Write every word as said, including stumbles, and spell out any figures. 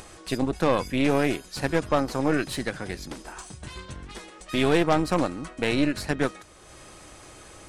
지금부터 비오에이 새벽 방송을 시작하겠습니다. 비오에이 방송은 매일 새벽